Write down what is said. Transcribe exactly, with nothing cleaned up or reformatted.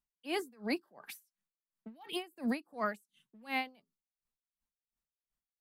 is the recourse? What is the recourse when